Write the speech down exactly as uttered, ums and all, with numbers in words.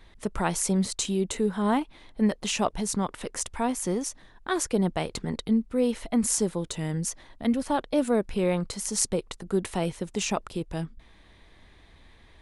If the price seems to you too high, and that the shop has not fixed prices, ask an abatement in brief and civil terms, and without ever appearing to suspect the good faith of the shopkeeper.